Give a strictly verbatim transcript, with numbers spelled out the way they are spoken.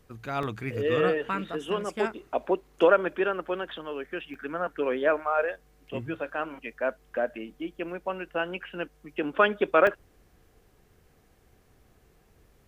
Άλλο Κρήτη τώρα. Ε, στη σεζόν, από, από, τώρα με πήραν από ένα ξενοδοχείο, συγκεκριμένα από το Royal Mare, το mm. οποίο θα κάνουν και κά, κάτι εκεί και μου είπαν ότι θα ανοίξουν και μου φάνηκε παράδειγμα.